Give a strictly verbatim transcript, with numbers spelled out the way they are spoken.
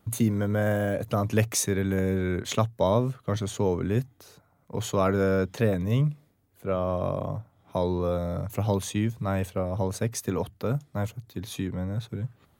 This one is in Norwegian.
en time med et eller annet lekser eller slappe av, kanskje sove litt. Og så er det trening fra halv, fra halv syv, nei, fra halv seks til åtte. Nei, fra til syv, mener jeg, sorry.